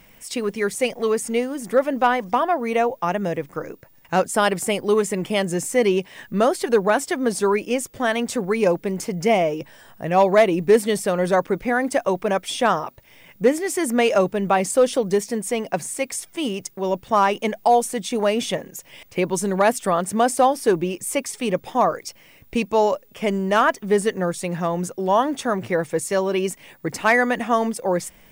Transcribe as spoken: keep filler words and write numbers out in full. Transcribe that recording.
Two with your Saint Louis news, driven by Bomarito Automotive Group. Outside of Saint Louis and Kansas City, most of the rest of Missouri is planning to reopen today. And already, business owners are preparing to open up shop. Businesses may open by social distancing of six feet will apply in all situations. Tables in restaurants must also be six feet apart. People cannot visit nursing homes, long-term care facilities, retirement homes, or